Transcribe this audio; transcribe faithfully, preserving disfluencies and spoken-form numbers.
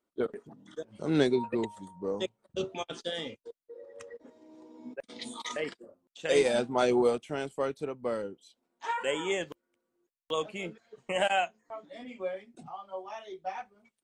Yo, them niggas goofies, bro. Took my chain. Hey, hey, as might well transfer to the birds. They is low key. Anyway, I don't know why they bapping.